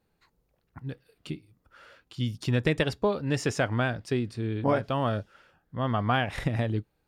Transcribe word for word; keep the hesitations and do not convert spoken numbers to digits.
qui, qui, qui ne t'intéressent pas nécessairement. Tu sais, tu, ouais. mettons, euh, moi, ma mère, elle,